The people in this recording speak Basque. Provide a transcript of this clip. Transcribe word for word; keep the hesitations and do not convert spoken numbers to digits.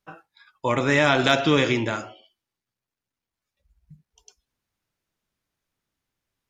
ordea aldatu egin da.